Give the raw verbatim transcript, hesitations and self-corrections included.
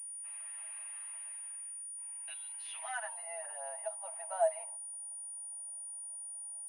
السؤال اللي يخطر في بالي